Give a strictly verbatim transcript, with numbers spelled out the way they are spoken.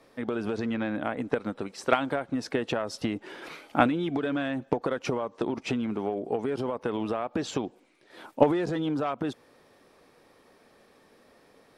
jak byly zveřejněny na internetových stránkách městské části. A nyní budeme pokračovat určením dvou ověřovatelů zápisu. Ověřením zápisu